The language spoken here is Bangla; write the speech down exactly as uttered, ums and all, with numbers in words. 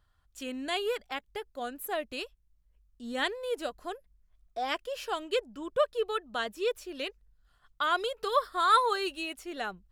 চেন্নাইয়ের একটা কনসার্টে ইয়ান্নি যখন একই সঙ্গে দুটো কীবোর্ড বাজিয়েছিলেন, আমি তো হাঁ হয়ে গিয়েছিলাম!